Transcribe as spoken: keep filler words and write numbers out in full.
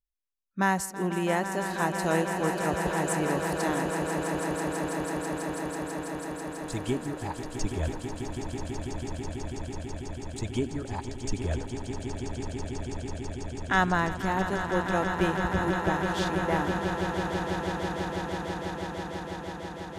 مسئولیت خطای خود را پذیرفتن. To get your act together. To get your act together. عملکرد خود را بهبود بخشیدن.